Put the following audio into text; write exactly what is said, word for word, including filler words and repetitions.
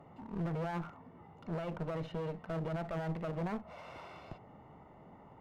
बढ़िया, लाइक वगैरह शेयर कर देना, कमेंट कर देना।